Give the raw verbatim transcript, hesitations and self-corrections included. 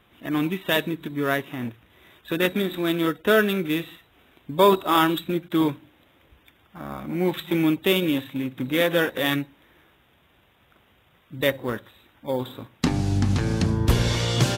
and on this side need to be right hand. So that means when you're turning this, both arms need to uh, move simultaneously together and backwards also.